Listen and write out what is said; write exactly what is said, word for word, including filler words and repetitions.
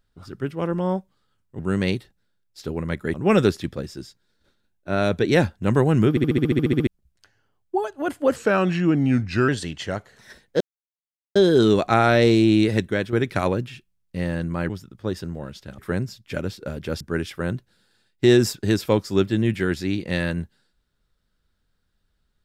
was it Bridgewater Mall or Room eight? Still one of my great, one of those two places. Uh, but yeah, number one movie. What what what found you in New Jersey, Chuck? Oh, I had graduated college, and my was at the place in Morristown. Friends, just uh, just British friend. His his folks lived in New Jersey, and